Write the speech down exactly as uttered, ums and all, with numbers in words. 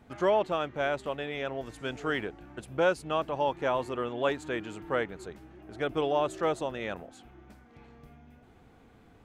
The trial time passed on any animal that's been treated. It's best not to haul cows that are in the late stages of pregnancy. It's going to put a lot of stress on the animals.